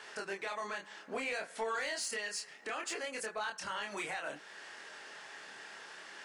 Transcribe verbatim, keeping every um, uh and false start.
to the government. We, uh, for instance, don't you think it's about time we had a